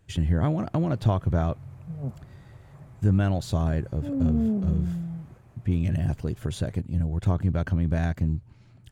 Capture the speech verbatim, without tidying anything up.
here. I want I want to talk about the mental side of, of, of being an athlete for a second. You know, we're talking about coming back and